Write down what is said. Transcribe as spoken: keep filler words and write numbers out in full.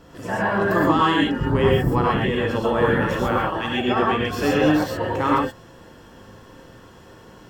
Combined with what I did as a lawyer as well, I needed to make decisions, count